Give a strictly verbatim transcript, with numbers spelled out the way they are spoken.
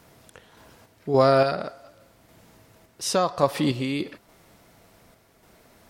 وساق فيه